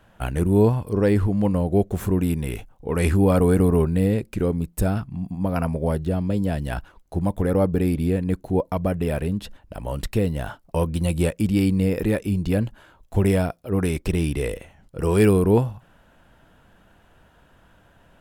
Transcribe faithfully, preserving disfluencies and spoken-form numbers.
nĩruo rũraihu mũno gũkũ bũrũri-inĩ. Ũraihu wa rũĩ rũrũ nĩ kilomita magana mũgwanja ma inyanya kuma kũrĩa rwambĩrĩirie nĩkuo Aberdare Range na Mount Kenya o nginyagia iria-inĩ rĩa Indian kũrĩa rũrĩkĩrĩire. Rũĩ rũrũ